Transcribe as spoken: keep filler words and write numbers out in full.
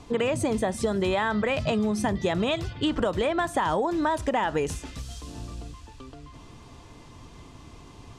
sensación de hambre en un santiamén y problemas aún más graves.